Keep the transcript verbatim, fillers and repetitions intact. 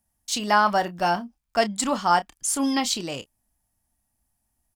ಶಿಲಾವರ್ಗ ಕಜ್ರುಹಾತ್ ಸುಣ್ಣಶಿಲೆ